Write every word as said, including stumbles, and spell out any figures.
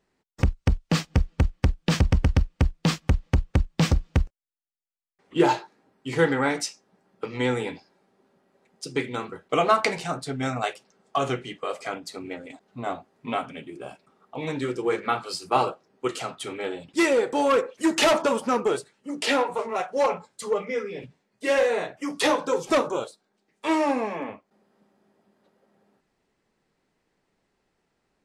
Yeah, you heard me right. A million. It's a big number. But I'm not gonna count to a million like other people have counted to a million. No, I'm not gonna do that. I'm gonna do it the way Marco Zavala would count to a million. Yeah, boy! You count those numbers! You count from like one to a million! Yeah! You count those numbers! Mmm!